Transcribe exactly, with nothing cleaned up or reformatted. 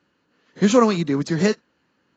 Here's what I want you to do with your hit.